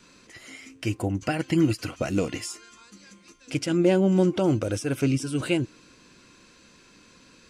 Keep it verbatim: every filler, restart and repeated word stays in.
que comparten nuestros valores, que chambean un montón para hacer feliz a su gente.